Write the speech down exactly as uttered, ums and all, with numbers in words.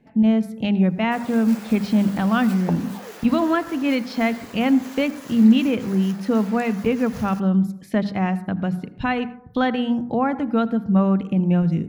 in your bathroom, kitchen, and laundry room. You will want to get it checked and fixed immediately to avoid bigger problems such as a busted pipe, flooding, or the growth of mold and mildew.